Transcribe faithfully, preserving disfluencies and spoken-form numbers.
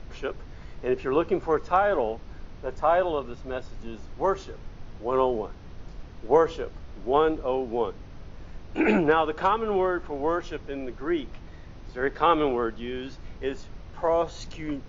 worship. And if you're looking for a title, the title of this message is Worship one oh one. Worship one oh one. Now, the common word for worship in the Greek, it's a very common word used, is proskuneo.